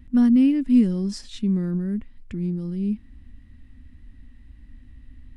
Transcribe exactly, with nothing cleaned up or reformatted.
"My native hills," she murmured dreamily.